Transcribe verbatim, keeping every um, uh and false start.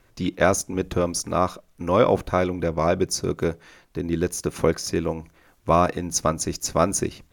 die ersten Midterms nach Neuaufteilung der Wahlbezirke, denn die letzte Volkszählung war in zwanzig zwanzig.